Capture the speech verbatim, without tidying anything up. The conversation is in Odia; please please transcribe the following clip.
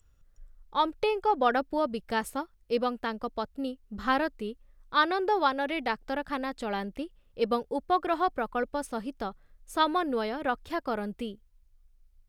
ଅମ୍ଟେଙ୍କ ବଡ଼ପୁଅ ବିକାଶ ଏବଂ ତାଙ୍କ ପତ୍ନୀ ଭାରତୀ ଆନନ୍ଦୱାନରେ ଡାକ୍ତରଖାନା ଚଳାନ୍ତି ଏବଂ ଉପଗ୍ରହ ପ୍ରକଳ୍ପ ସହିତ ସମନ୍ୱୟ ରକ୍ଷା କରନ୍ତି ।